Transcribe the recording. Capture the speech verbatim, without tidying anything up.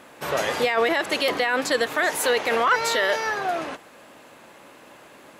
Sorry. Yeah, we have to get down to the front so we can watch it.